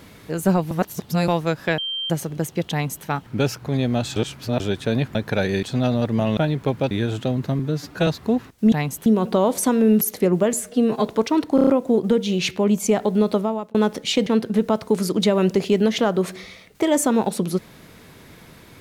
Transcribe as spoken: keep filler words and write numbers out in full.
zachowywać znajomych zasad bezpieczeństwa. Bez kół nie ma szybka życia, niech na kraje czy na normalne. Pani popatrz, jeżdżą tam bez kasków? Mimo to w samym województwie lubelskim od początku roku do dziś policja odnotowała ponad siedemdziesiąt wypadków z udziałem tych jednośladów. Tyle samo osób